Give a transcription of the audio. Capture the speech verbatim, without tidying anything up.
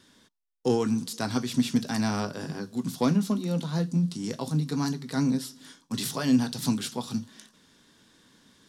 Und dann habe ich mich mit einer äh, guten Freundin von ihr unterhalten, die auch in die Gemeinde gegangen ist. Und die Freundin hat davon gesprochen,